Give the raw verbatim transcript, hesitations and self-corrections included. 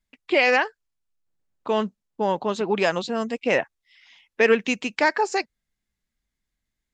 Queda con, con, con seguridad, no sé dónde queda, pero el Titicaca se